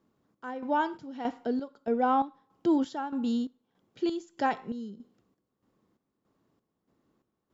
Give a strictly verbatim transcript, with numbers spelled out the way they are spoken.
I want to have a look around Dushanbe please guide me